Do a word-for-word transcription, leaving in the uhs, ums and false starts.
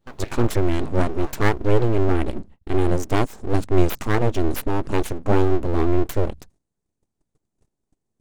The countryman who had me taught reading and writing, and at his death left me his cottage and the small patch of ground belonging to it.